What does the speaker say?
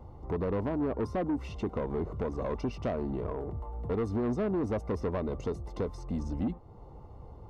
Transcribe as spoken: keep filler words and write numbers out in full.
Podarowania osadów ściekowych poza oczyszczalnią. Rozwiązanie zastosowane przez Tczewski z W I K